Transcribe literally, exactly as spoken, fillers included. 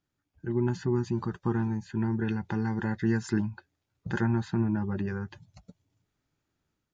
Algunas uvas incorporan en su nombre la palabra Riesling, pero no son una variedad.